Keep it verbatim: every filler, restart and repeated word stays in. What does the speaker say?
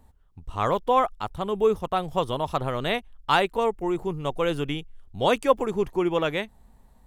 ভাৰতৰ আঠানব্বৈ শতাংশ জনসাধাৰণে আয়কৰ পৰিশোধ নকৰে যদি মই কিয় পৰিশোধ কৰিব লাগে?